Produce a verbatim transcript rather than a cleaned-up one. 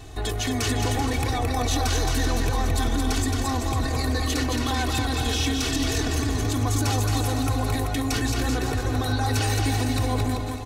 To choose him, but only got one shot. Didn't want to lose it, one bullet in the chamber. My time to shoot it. I prove to myself, cause I know I can do this. Then I better my life, even though I will.